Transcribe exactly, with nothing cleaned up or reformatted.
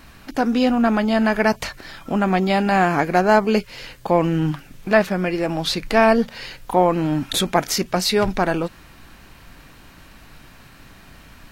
también una mañana grata, una mañana agradable con la efeméride musical, con su participación para los